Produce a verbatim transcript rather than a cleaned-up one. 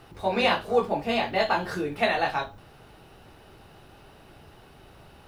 ผมไม่อยากพูดผมแค่อยากได้ตังค์คืนแค่นั้นแหละครับ